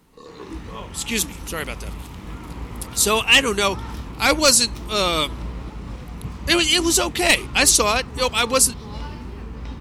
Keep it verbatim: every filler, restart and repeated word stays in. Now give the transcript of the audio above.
Oh, excuse me. Sorry about that. So, I don't know. I wasn't... Uh, it, was, it was okay. I saw it. You know, I wasn't...